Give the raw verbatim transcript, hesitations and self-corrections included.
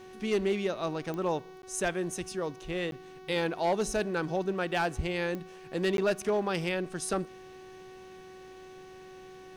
being maybe a, a, like a little seven, six-year-old kid, and all of a sudden I'm holding my dad's hand, and then he lets go of my hand for some